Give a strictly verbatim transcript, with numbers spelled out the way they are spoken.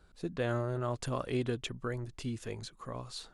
Sit down and I'll tell Ada to bring the tea things across.